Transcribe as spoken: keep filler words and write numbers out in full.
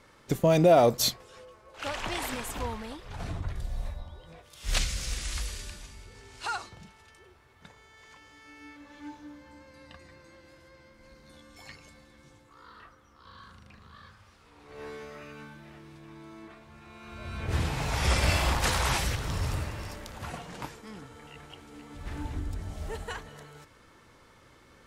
to find out. Got business for me?